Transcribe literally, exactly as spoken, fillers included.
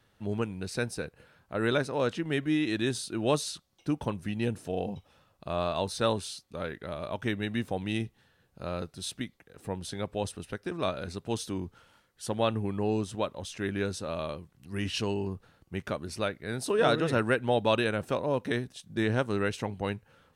moment in the sense that I realized, oh, actually maybe it is, it was too convenient for uh, ourselves. Like, uh, okay, maybe for me uh, to speak from Singapore's perspective, lah, as opposed to someone who knows what Australia's uh, racial makeup is like. And so, yeah, oh, really? I just I read more about it and I felt, oh, okay, they have a very strong point.